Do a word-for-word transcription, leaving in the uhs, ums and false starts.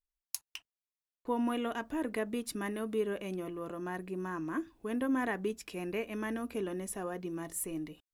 Kuom welo apar gabich mane obiro e nyoluoro margi mama, wendo mar abich kende emane okelone sawadi mar sende.